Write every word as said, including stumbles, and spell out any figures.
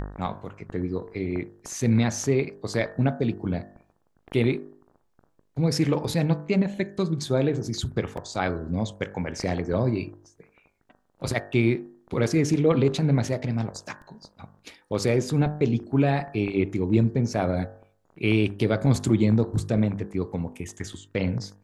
No, porque te digo, eh, se me hace, o sea, una película que, ¿cómo decirlo? O sea, no tiene efectos visuales así súper forzados, ¿no? Súper comerciales, de, oye, este, o sea, que, por así decirlo, le echan demasiada crema a los tacos, ¿no? O sea, es una película, eh, digo, bien pensada, eh, que va construyendo justamente, digo, como que este suspense,